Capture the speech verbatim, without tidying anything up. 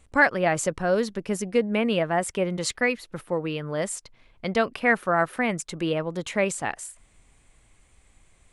Partly, I suppose, because a good many of us get into scrapes before we enlist and don't care for our friends to be able to trace us.